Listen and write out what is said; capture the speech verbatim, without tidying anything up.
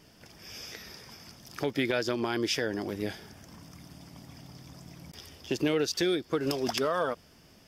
Hope you guys don't mind me sharing it with you. Just noticed too, he put an old jar up